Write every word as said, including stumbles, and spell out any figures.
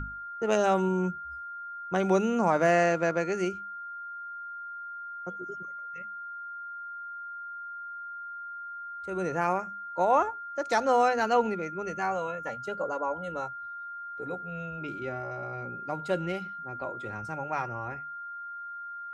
Thế bây giờ um, mày muốn hỏi về về về cái gì? Tao tự dưng hỏi cậu thế. Chơi môn thể thao á? Có, chắc chắn rồi, đàn ông thì phải môn thể thao rồi. Rảnh trước cậu đá bóng nhưng mà từ lúc bị uh, đau chân ấy là cậu chuyển hẳn sang bóng bàn rồi.